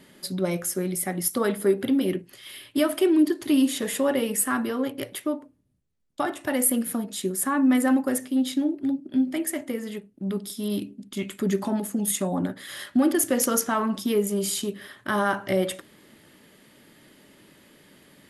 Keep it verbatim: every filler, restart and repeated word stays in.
do EXO, ele se alistou, ele foi o primeiro. E eu fiquei muito triste, eu chorei, sabe? Eu, le- eu, tipo, pode parecer infantil, sabe? Mas é uma coisa que a gente não, não, não tem certeza de, do que, de, tipo, de como funciona. Muitas pessoas falam que existe, ah, é, tipo,